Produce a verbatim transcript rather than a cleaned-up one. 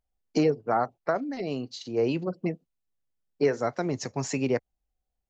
Exatamente. E aí você exatamente, você conseguiria